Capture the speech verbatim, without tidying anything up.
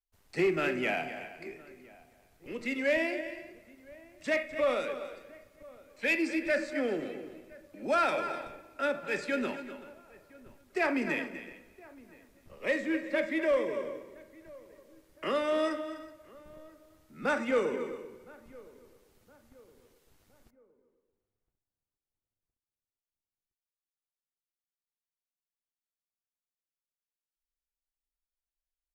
Des maniaques. Continuez. Jackpot. Félicitations. Waouh. Impressionnant. Terminé. Résultat finaux. un. Mario.